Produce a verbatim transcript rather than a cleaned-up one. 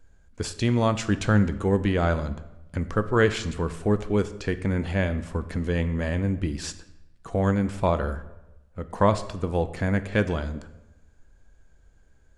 The steam launch returned to Gourbi Island, and preparations were forthwith taken in hand for conveying man and beast, corn and fodder, across to the volcanic headland.